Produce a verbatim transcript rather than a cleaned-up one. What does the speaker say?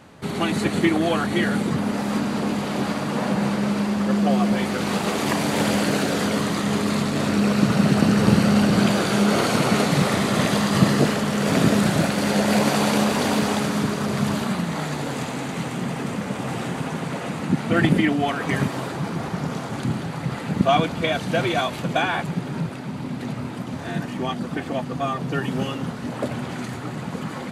twenty-six feet of water here. We're pulling up anchor. thirty feet of water here. So I would cast Debbie out the back, and if she wants to fish off the bottom, thirty-one.